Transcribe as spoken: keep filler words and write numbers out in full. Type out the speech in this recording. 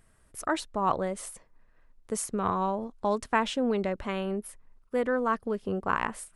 are spotless. The small, old-fashioned window panes glitter like looking glass.